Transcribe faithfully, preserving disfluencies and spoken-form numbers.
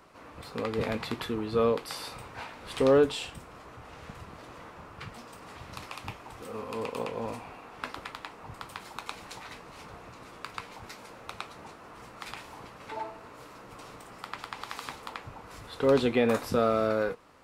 So log in AnTuTu results, storage. Oh, oh, oh, oh. Storage again, it's uh